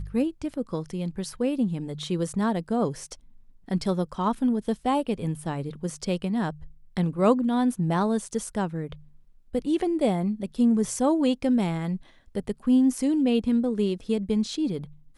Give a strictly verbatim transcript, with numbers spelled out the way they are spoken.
great difficulty in persuading him that she was not a ghost, until the coffin with the faggot inside it was taken up, and Grognon's malice discovered. But even then the king was so weak a man that the queen soon made him believe he had been cheated,